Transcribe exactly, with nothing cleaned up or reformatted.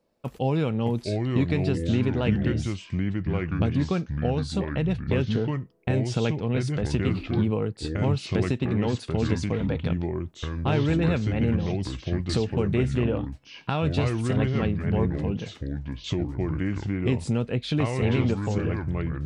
of all your nodes, all your you can nodes, just leave it like this. Just leave it like but this. You can also like add a filter and select only specific keywords or specific nodes folders for a backup. I really have many nodes, so for this video, I will just select my work folder. So for this video, it's not actually saving the folder.